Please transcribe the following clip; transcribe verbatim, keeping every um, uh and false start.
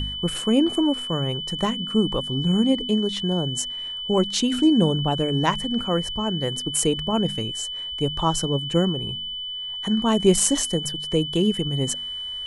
refrain from referring to that group of learned English nuns who are chiefly known by their Latin correspondence with Saint Boniface, the Apostle of Germany, and by the assistance which they gave him in his